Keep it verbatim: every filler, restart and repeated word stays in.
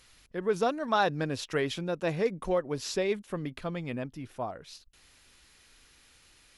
It was under my administration that the Hague Court was saved from becoming an empty farce.